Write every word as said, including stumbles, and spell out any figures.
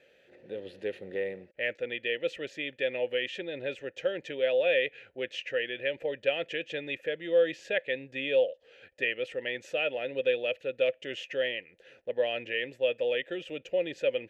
It was a different game. Anthony Davis received an ovation in his return to L A, which traded him for Doncic in the February second deal. Davis remained sidelined with a left adductor strain. LeBron James led the Lakers with twenty-seven